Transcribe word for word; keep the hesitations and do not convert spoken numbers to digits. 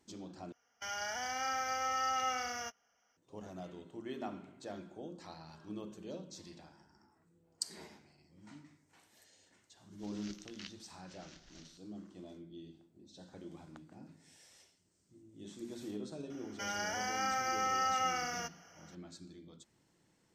못하는 돌 하나도 돌에 남지 않고 다 무너뜨려 지리라. 아멘. 자, 우리가 오늘부터 이십사 장 말씀 함께 나누기 시작하려고 합니다. 예수님께서 예루살렘에 오셔서 여러 번 설교를 하셨는데 어제 말씀드린 것처럼